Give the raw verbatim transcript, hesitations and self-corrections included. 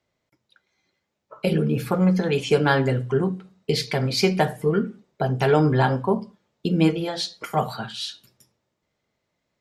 El uniforme tradicional del club es camiseta azul, pantalón blanco y medias rojas.